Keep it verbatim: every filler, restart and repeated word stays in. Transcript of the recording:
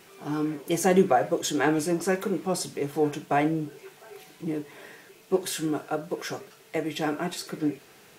Um, yes, I do buy books from Amazon because I couldn't possibly afford to buy, you know, books from a, a bookshop every time. I just couldn't